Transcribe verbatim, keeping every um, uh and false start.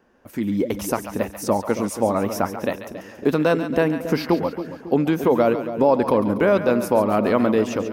fyller i exakt rätt saker som svarar exakt rätt. Utan den, den förstår. Om du frågar vad är korv med bröd, den svarar ja men det är kött